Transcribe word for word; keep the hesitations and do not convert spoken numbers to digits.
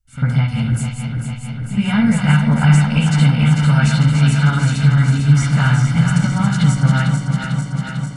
For decades, the Iris Apple Ice H and H collection takes homage to her unique style and to the largest life.